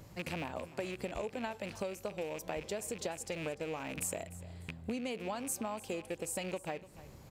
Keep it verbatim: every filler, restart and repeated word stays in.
and come out, but you can open up and close the holes by just adjusting where the lines sit. We made one small cage with a single pipe